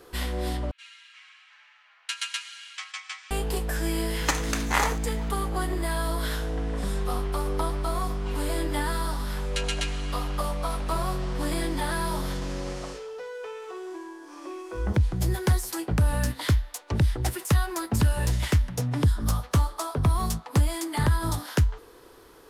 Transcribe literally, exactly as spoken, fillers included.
Make it clear, acted but what now? Oh, oh, oh, oh, where now? Oh, oh, oh, oh, where now? In the mess we burn, every time I turn. Oh, oh, oh, oh, where now?